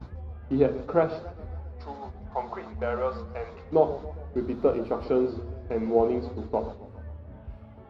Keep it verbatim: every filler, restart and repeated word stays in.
He had crashed through concrete barriers and ignored repeated instructions and warnings to stop.